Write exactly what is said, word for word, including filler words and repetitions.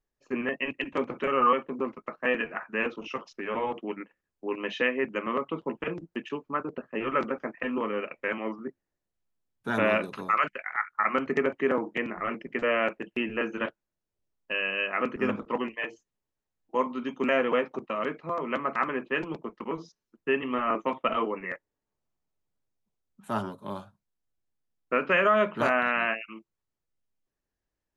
ان إن- انت وانت بتقرا الروايه بتفضل تتخيل الاحداث والشخصيات وال... والمشاهد. لما بقى بتدخل فيلم بتشوف مدى تخيلك ده كان حلو ولا لا، فاهم قصدي؟ فاهم قصدك اه. فعملت عملت كده في كيرة والجن، عملت كده في الفيل الازرق، آه، عملت كده في مم. تراب الماس. برضه دي كلها روايات كنت قريتها، ولما اتعملت فيلم كنت بص سينما صف اول يعني. فاهمك اه. فانت ايه رايك في لا